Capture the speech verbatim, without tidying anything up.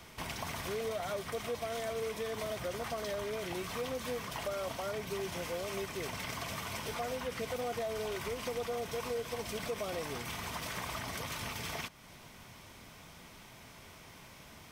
આ ઉપરથી પાણી આવી રહ્યું છે, મારા ઘરમાં પાણી આવી રહ્યું, નીચેનું જે પાણી જોઈ શકો નીચે એ પાણી જે ખેતરમાંથી આવી રહ્યું જોઈ શકો તમે કેટલું એકદમ શુદ્ધ પાણી છે.